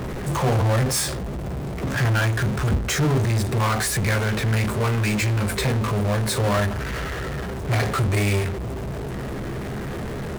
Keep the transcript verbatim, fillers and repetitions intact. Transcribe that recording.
cohorts, and I could put two of these blocks together to make one legion of ten cohorts, or that could be